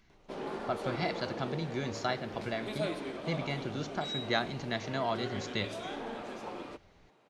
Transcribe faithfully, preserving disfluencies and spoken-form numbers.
But perhaps as the company grew in size and popularity, they began to lose touch with their international audience instead.